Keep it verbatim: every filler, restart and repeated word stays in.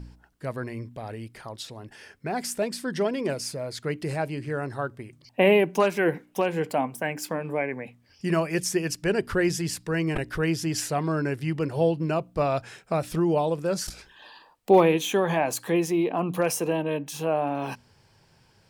governing body council. And Max, thanks for joining us. Uh, it's great to have you here on Heartbeat. Hey, pleasure. Pleasure, Tom. Thanks for inviting me. You know, it's it's been a crazy spring and a crazy summer. And have you been holding up uh, uh, through all of this? Boy, it sure has. Crazy, unprecedented, uh,